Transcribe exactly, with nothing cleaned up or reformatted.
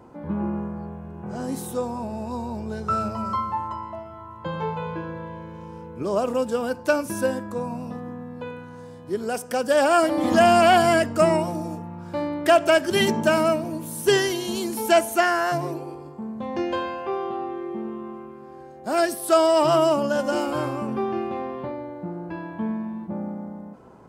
Ay, soledad, los arroyos están secos y en las calles hay mil ecos que te gritan sin cesar. Ay, soledad,